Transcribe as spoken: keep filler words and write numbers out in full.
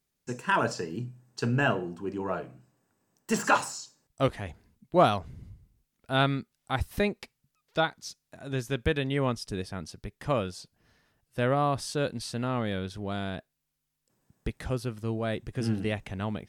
physicality to meld with your own. Discuss! Okay, well, um, I think that's, uh, there's a bit of nuance to this answer, because there are certain scenarios where, because of the way, because mm. of the economics,